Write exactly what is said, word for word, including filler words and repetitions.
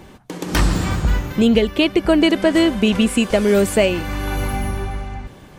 நீங்கள் கேட்டுக்கொண்டிருப்பது பிபிசி தமிழோசை.